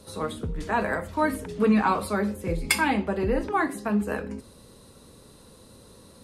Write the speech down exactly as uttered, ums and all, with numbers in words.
source would be better. Of course, when you outsource, it saves you time, but it is more expensive.